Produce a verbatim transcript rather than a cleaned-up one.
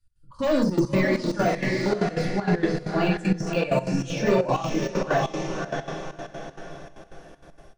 Close was very striking, full of the splendors of glancing scales and shrill audio expression.